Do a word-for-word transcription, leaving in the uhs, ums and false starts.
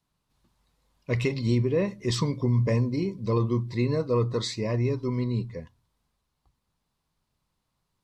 Aquest llibre és un compendi de la doctrina de la Terciària dominica.